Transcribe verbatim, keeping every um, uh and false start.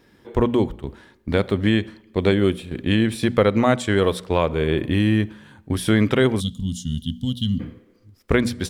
продукту, де тобі подають і всі передматчеві розклади, і усю інтригу закручують, і потім, в принципі,